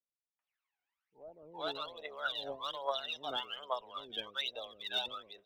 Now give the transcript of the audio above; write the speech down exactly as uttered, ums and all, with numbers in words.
وعنه رواية مروى أيضا عن عمر وأبي عبيدة وبلال وأبي